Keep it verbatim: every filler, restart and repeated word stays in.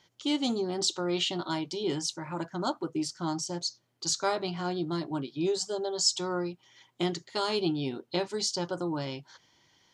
giving you inspiration ideas for how to come up with these concepts, describing how you might want to use them in a story, and guiding you every step of the way.